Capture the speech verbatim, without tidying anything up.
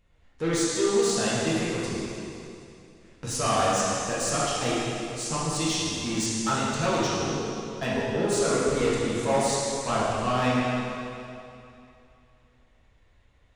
There is still the same difficulty. Besides that such a supposition is unintelligible and will also appear to be false by applying